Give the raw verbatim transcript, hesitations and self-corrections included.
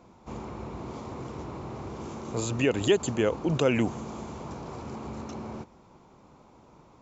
сбер я тебя удалю